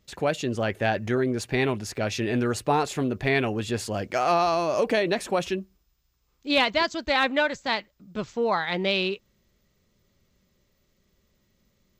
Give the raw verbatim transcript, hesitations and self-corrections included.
questions like that during this panel discussion, and the response from the panel was just like, oh, okay, next question. Yeah, that's what they, I've noticed that before, and they